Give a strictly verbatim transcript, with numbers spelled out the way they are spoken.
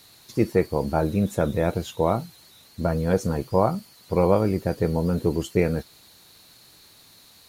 Existitzeko baldintza beharrezkoa, baino ez nahikoa, probabilitate momentu guztien esanetan.